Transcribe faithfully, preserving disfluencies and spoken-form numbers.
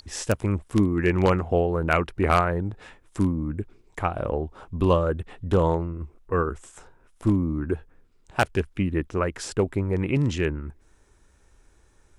stuffing food in one hole and out behind. Food, Kyle, blood, dung, earth, food. Have to feed it like stoking an engine.